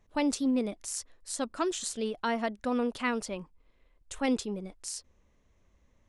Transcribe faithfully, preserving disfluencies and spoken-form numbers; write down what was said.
Twenty minutes. Subconsciously, I had gone on counting. Twenty minutes.